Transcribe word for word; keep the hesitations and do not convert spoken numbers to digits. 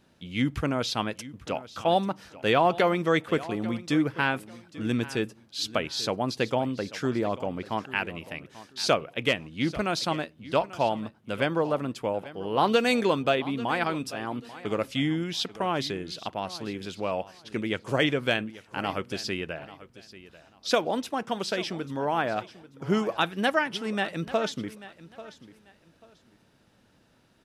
youpreneur summit dot com. They are going very quickly, and we do have limited space. So once they're gone, they truly are gone. We can't add anything. So again, youpreneur summit dot com, November eleventh and twelfth, London, England, baby, my hometown. We've got a few surprises up our sleeves as well. It's going to be a great event, and I hope to see you there. So on to my conversation with Mariah, who I've never actually met in person before.